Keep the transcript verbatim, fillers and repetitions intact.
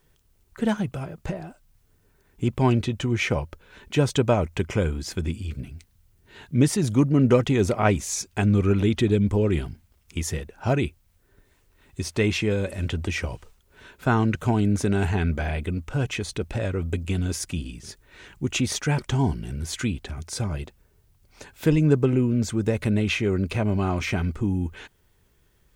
"Could I buy a pair?" He pointed to a shop just about to close for the evening. "Missus Goodman-Dottier's Ice and the related emporium," he said. "Hurry." Eustacia entered the shop, found coins in her handbag, and purchased a pair of beginner skis, which she strapped on in the street outside. Filling the balloons with echinacea and chamomile shampoo,